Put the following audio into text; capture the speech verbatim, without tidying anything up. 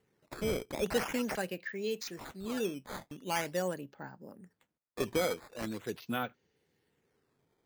It, it just seems like it creates this huge liability problem. It does, and if it's not